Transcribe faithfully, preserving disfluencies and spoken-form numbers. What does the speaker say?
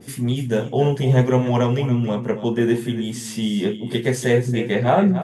definida ou não tem regra moral nenhuma para poder definir se o que que é certo e o que que é errado,